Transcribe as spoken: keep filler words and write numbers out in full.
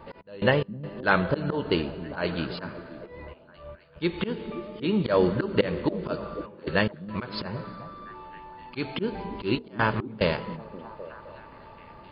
đời nay làm thân nô tỳ tại vì sao? Kiếp trước khiến dầu đốt đèn cúng Phật, đời nay mắt sáng. Kiếp trước chửi cha mẹ,